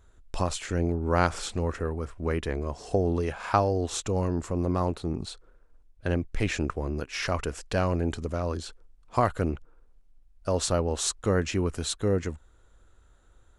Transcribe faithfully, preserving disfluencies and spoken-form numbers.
posturing wrath-snorter with waiting, a holy howl-storm from the mountains, an impatient one that shouteth down into the valleys, Hearken, else I will scourge you with the scourge of